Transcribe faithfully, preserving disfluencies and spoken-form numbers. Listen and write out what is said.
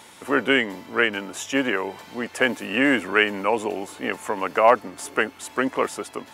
If we're doing rain in the studio, we tend to use rain nozzles, you know, from a garden spring sprinkler system.